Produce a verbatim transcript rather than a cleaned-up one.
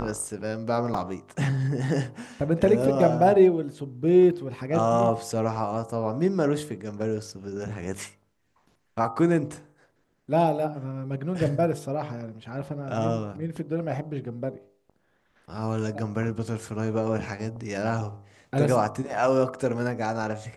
بس فاهم بعمل عبيط. طب انت ليك في اه الجمبري والسبيط والحاجات دي؟ اه بصراحة اه طبعا، مين مالوش في الجمبري والسوفيت والحاجات دي؟ هتكون انت. لا لا، انا مجنون جمبري الصراحه، يعني مش عارف انا مين اه مين في الدنيا ما يحبش جمبري. اه ولا الجمبري البتر فراي بقى والحاجات دي، يا لهوي. انت انا س... جوعتني قوي اكتر ما انا جعان على فكرة.